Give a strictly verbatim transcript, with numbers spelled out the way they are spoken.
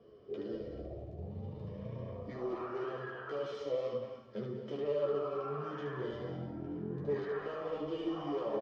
Entrar a dormirme, pues cada día